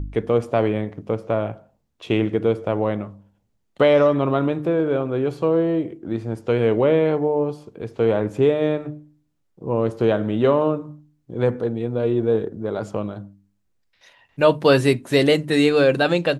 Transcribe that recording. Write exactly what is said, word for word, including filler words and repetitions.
que todo está bien, que todo está chill, que todo está bueno. Pero normalmente de donde yo soy, dicen estoy de huevos, estoy al cien o estoy al millón, dependiendo ahí de, de la zona. No, pues excelente, Diego, de verdad me encantó